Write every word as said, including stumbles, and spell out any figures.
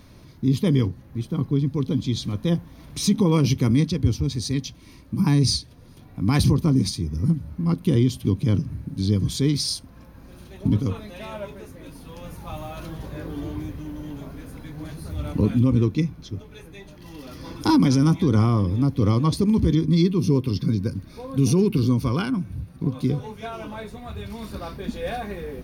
Isso é meu. Isso é uma coisa importantíssima. Até psicologicamente a pessoa se sente mais, mais fortalecida. Né? Mas que é isso que eu quero dizer a vocês. Muito obrigado. O nome do quê? Desculpa. Do presidente Lula. Ah, mas é natural, natural. Nós estamos no período... E dos outros candidatos? Dos outros não falaram? Por quê? Mais uma denúncia da P G R...